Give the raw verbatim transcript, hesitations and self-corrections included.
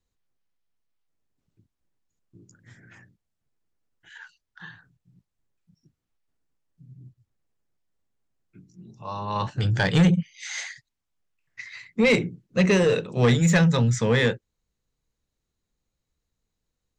哦，明白，因为因为那个我印象中所谓的